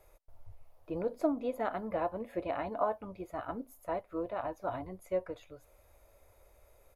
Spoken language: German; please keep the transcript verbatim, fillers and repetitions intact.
Die Nutzung dieser Angaben für die Einordnung dieser Amtszeit würde also einen Zirkelschluss.